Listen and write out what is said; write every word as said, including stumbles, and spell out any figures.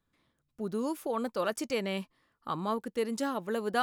புது போன தொலைச்சிட்டேனே, அம்மாவுக்கு தெரிஞ்சா அவ்வளவு தான்.